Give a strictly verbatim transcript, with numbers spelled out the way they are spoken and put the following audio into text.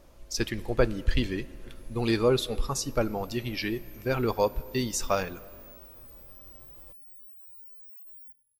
C'est une compagnie privée, dont les vols sont principalement dirigés vers l'Europe et Israël.